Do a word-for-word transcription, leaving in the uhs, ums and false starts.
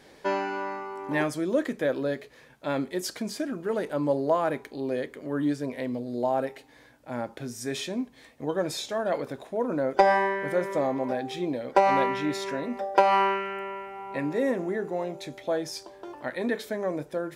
Now as we look at that lick, um, it's considered really a melodic lick. We're using a melodic uh, position, and we're going to start out with a quarter note with our thumb on that G note, on that G string, and then we are going to place our index finger on the third